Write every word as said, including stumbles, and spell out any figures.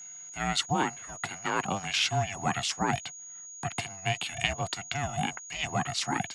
There is one who can not only show you what is right, but can make you able to do and be what is right.